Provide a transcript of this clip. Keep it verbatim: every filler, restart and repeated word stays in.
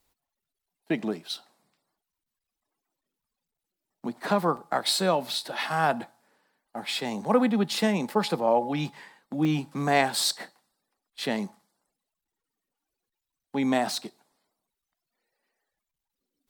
Fig leaves. We cover ourselves to hide our shame. What do we do with shame? First of all, we, we mask shame. We mask it.